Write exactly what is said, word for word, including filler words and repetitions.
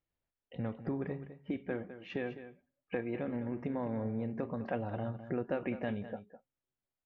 En octubre, Hipper y Scheer previeron un último movimiento contra la gran flota británica.